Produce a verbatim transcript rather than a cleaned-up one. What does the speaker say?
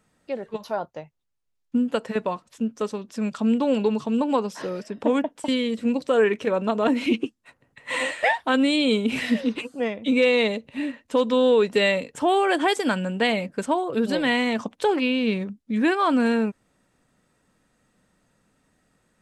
시기를 와, 거쳐야 돼. 진짜 대박. 진짜 저 지금 감동, 너무 감동받았어요. 지금 버블티 중독자를 이렇게 만나다니. 아니, 네. 이게 저도 이제 서울에 살진 않는데 그 서, 네. 요즘에 갑자기 유행하는